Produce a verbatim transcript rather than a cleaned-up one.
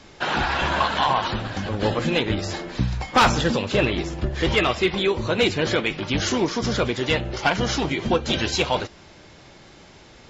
哦，我不是那个意思 ，bus 是总线的意思，是电脑 C P U 和内存设备以及输入输出设备之间传输数据或地址信号的。